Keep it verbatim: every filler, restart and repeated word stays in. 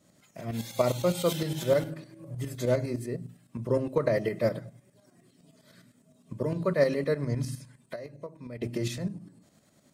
And purpose of this drug, this drug is a bronchodilator. Bronchodilator means type of medication